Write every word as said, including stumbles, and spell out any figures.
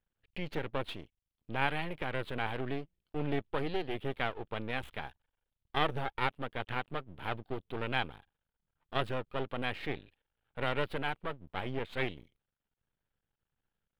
टिचरपछि नारायणका रचनाहरूले उनले पहिले लेखेका उपन्यासका अर्ध आत्मकथात्मक भावको तुलनामा अझ कल्पनाशील र रचनात्मक बाह्य शैली